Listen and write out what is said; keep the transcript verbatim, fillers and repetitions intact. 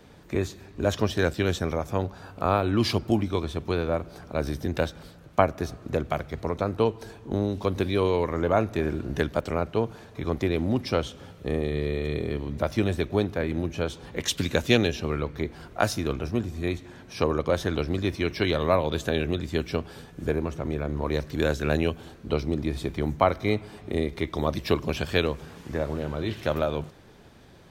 que es las consideraciones en razón al uso público que se puede dar a las distintas partes del parque. Por lo tanto, un contenido relevante del, del patronato que contiene muchas eh, daciones de cuenta y muchas explicaciones sobre lo que ha sido el dos mil dieciséis, sobre lo que va a ser el dos mil dieciocho, y a lo largo de este año dos mil dieciocho veremos también la memoria de actividades del año dos mil diecisiete. Un parque eh, que, como ha dicho el consejero de la Comunidad de Madrid, que ha hablado